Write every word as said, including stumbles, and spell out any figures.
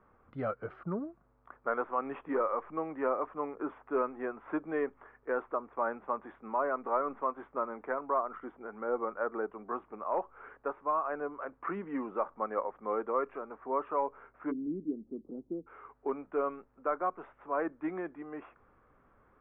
die Eröffnung? Nein, das war nicht die Eröffnung. Die Eröffnung ist äh, hier in Sydney erst am zweiundzwanzigsten Mai, am dreiundzwanzigsten dann in Canberra, anschließend in Melbourne, Adelaide und Brisbane auch. Das war eine, ein Preview, sagt man ja auf Neudeutsch, eine Vorschau für Medien, für Presse. Und ähm, da gab es zwei Dinge, die mich